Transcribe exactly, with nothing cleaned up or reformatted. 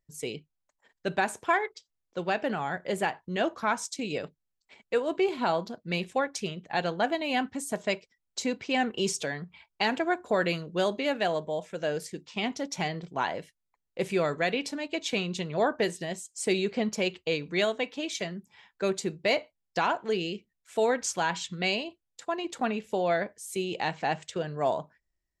See, the best part, the webinar is at no cost to you. It will be held May fourteenth at eleven a m Pacific, two p m Eastern, and a recording will be available for those who can't attend live. If you are ready to make a change in your business so you can take a real vacation, go to bit.ly forward slash May twenty twenty-four C F F to enroll.